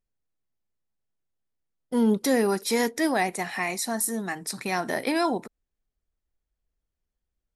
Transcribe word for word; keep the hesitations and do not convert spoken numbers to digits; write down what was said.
嗯，对，我觉得对我来讲还算是蛮重要的，因为我